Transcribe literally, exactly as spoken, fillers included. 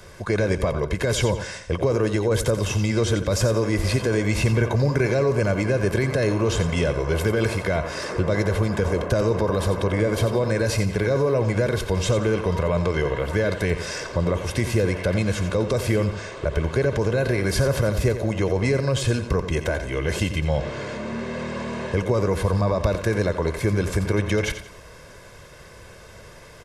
que era de Pablo Picasso. El cuadro llegó a Estados Unidos el pasado diecisiete de diciembre como un regalo de Navidad de treinta euros enviado desde Bélgica. El paquete fue interceptado por las autoridades aduaneras y entregado a la unidad responsable del contrabando de obras de arte. Cuando la justicia dictamine su incautación, la peluquera podrá regresar a Francia, cuyo gobierno es el propietario legítimo. El cuadro formaba parte de la colección del Centro Georges